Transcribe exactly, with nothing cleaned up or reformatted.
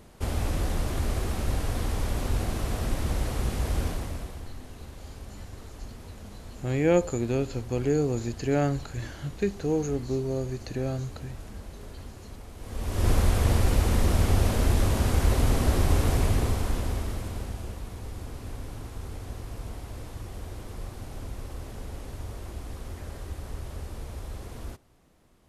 А я когда-то болела ветрянкой, а ты тоже была ветрянкой.